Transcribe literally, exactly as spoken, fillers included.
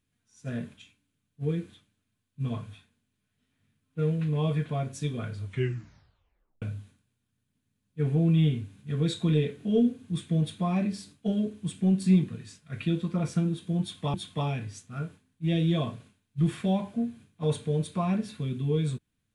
sete, oito, nove. Então, nove partes iguais, ok? Eu vou unir, eu vou escolher ou os pontos pares ou os pontos ímpares. Aqui eu estou traçando os pontos pares, tá? E aí, ó, do foco aos pontos pares, foi o dois,